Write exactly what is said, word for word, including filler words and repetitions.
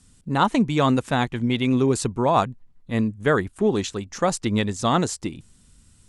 Nothing beyond the fact of meeting Louis abroad and very foolishly trusting in his honesty.